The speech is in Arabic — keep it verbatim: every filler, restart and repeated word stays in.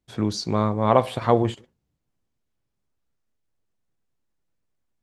فلوس، ما ما اعرفش احوش.